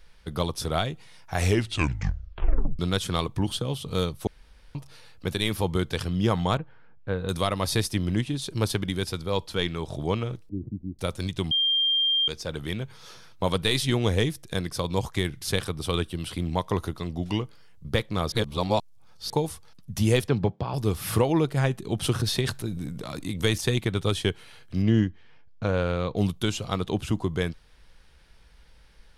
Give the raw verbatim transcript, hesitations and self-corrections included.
Galatasaray. Hij heeft zijn de nationale ploeg zelfs uh, voor met een invalbeurt tegen Myanmar. Uh, het waren maar zestien minuutjes, maar ze hebben die wedstrijd wel twee nul gewonnen. Het staat er niet om wedstrijden winnen. Maar wat deze jongen heeft, en ik zal het nog een keer zeggen, zodat je misschien makkelijker kan googlen. Beknaz Zambalskov, die heeft een bepaalde vrolijkheid op zijn gezicht. Ik weet zeker dat als je nu uh, ondertussen aan het opzoeken bent